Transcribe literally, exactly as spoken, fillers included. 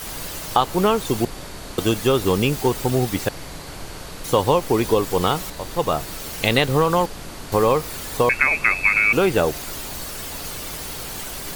আপোনাৰ চুবুৰীত প্ৰযোজ্য জ'নিং কোডসমূহ বিচাৰি চহৰ পৰিকল্পনা অথবা এনেধৰণৰ ঘৰৰ লৈ যাওক।